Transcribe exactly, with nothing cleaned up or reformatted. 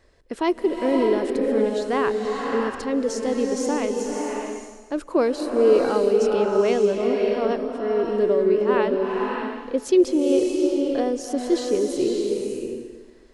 If I could earn enough to furnish that, and have time to study besides. Of course, we always gave away a little, however little we had. It seemed to me a sufficiency.